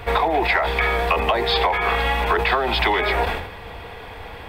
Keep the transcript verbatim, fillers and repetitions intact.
Kolchak, the Night Stalker, returns to its